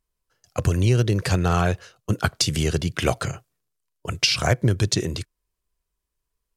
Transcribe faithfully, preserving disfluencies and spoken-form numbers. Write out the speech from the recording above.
Abonniere den Kanal und aktiviere die Glocke. Und schreib mir bitte in die